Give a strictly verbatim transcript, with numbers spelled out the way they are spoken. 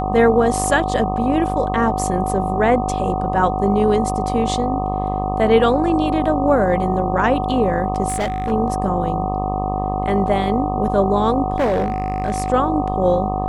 There was such a beautiful absence of red tape about the new institution that it only needed a word in the right ear to set things going. And then, with a long pull, a strong pull,